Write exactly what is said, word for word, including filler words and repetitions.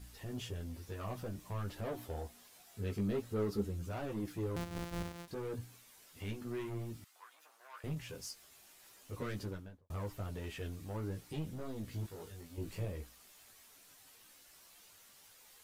tensioned, they often aren't helpful. They can make those with anxiety feel good, angry, or even more anxious. According to the Mental Health Foundation, more than eight million people in the U K